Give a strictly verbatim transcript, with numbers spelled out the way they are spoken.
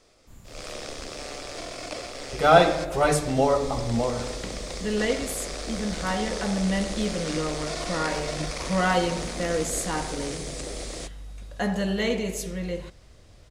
The guy cries more and more. The ladies even higher and the men even lower, crying, crying very sadly. And the lady is really